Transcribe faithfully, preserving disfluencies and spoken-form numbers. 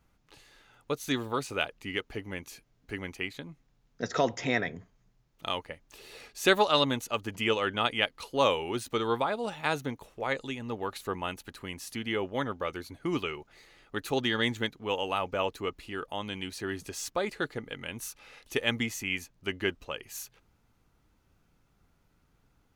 What's the reverse of that? Do you get pigment pigmentation? That's called tanning. Okay. Several elements of the deal are not yet closed, but a revival has been quietly in the works for months between Studio Warner Brothers and Hulu. We're told the arrangement will allow Belle to appear on the new series despite her commitments to N B C's The Good Place.